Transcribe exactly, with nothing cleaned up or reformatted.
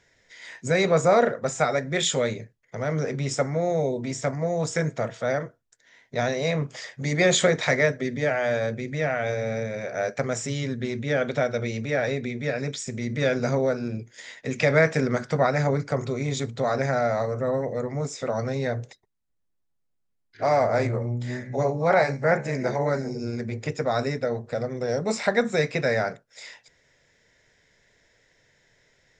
زي بازار بس على كبير شويه، تمام. بيسموه بيسموه سنتر، فاهم؟ يعني ايه؟ بيبيع شوية حاجات، بيبيع بيبيع آه، آه، تماثيل، بيبيع بتاع ده، بيبيع ايه، بيبيع لبس، بيبيع اللي هو ال- الكبات اللي مكتوب عليها ويلكم تو ايجيبت وعليها ر- رموز فرعونية. اه ايوه. وورق البردي اللي هو اللي بيتكتب عليه ده والكلام ده، بص حاجات زي كده يعني.